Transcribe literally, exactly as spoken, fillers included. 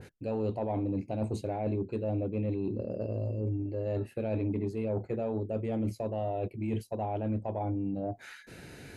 جو طبعا من التنافس العالي وكده ما بين ال- ال- الفرق الإنجليزية وكده، وده بيعمل صدى كبير، صدى عالمي طبعا